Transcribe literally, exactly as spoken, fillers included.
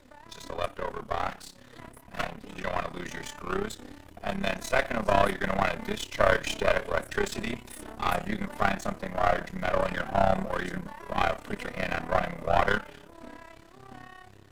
just a leftover box, and you don't want to lose your screws. And then second of all, you're going to want to discharge static electricity. Uh, if you can find something large, metal in your home, or even uh, put your hand on running water,